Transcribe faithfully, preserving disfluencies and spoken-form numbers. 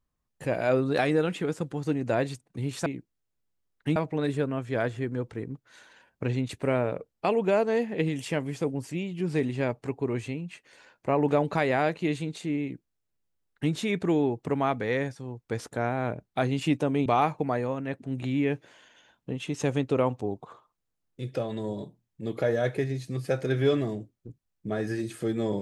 Cara, eu ainda não tive essa oportunidade. A gente tá- a gente tava planejando uma viagem, eu e meu primo, pra gente pra alugar, né? Ele tinha visto alguns vídeos, ele já procurou gente pra alugar um caiaque e a gente a gente ir pro, pro mar aberto, pescar, a gente ir também em barco maior, né, com guia, a gente se aventurar um pouco. Então, no, no caiaque a gente não se atreveu, não. Mas a gente foi no,